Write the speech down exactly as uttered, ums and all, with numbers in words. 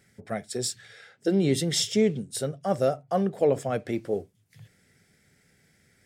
practice than using students and other unqualified people.